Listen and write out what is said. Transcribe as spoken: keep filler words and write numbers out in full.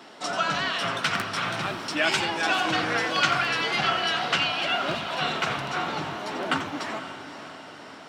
I'm guessing that's what it is.